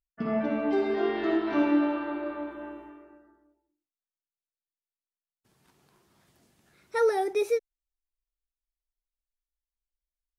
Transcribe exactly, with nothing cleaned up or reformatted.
Hello, this is